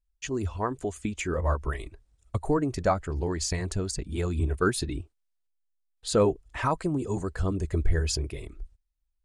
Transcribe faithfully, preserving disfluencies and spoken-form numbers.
potentially harmful feature of our brain, according to Doctor Laurie Santos at Yale University. So, how can we overcome the comparison game?